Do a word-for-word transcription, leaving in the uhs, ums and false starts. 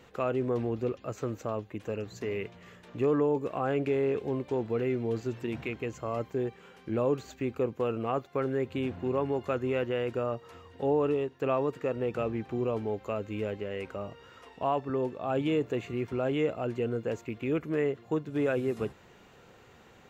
कारी महमूदुल हसन साहब की तरफ से। जो लोग आएंगे उनको बड़े ही मौजूद तरीके के साथ लाउड स्पीकर पर नात पढ़ने की पूरा मौका दिया जाएगा और तिलावत करने का भी पूरा मौका दिया जाएगा। आप लोग आइए, तशरीफ़ लाइए अल जन्नत इंस्टीट्यूट में, ख़ुद भी आइए।